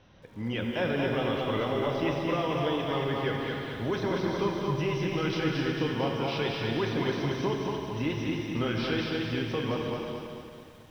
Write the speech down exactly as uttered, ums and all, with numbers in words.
Нет, это не про нашу программу. У вас есть право звонить нам в эфир. восемь восемьсот десять ноль шесть девятьсот двадцать шесть. восемь восемьсот десять ноль шесть девятьсот двадцать шесть.